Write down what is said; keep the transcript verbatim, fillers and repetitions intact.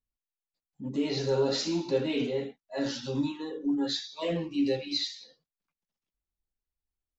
Des de la ciutadella es domina una esplèndida vista.